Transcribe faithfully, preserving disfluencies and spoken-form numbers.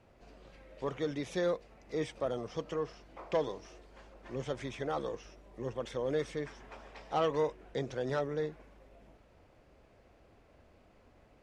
Porque el Liceo es para nosotros, todos, los aficionados, los barceloneses, algo entrañable.